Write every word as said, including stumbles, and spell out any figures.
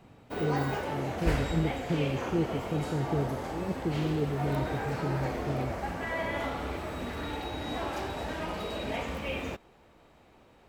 and uh, kind of end up cutting the cake at some point there, but lots of memorable moments that happen in that film.